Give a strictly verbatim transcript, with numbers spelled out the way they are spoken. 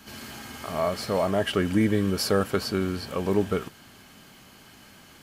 Uh, so I'm actually leaving the surfaces a little bit